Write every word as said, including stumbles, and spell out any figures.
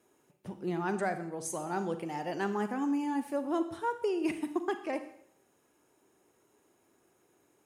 you know, I'm driving real slow and I'm looking at it and I'm like, oh man, I feel a puppy. like I,